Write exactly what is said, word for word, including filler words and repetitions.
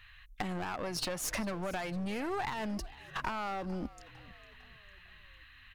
And that was just kind of what I knew. And um,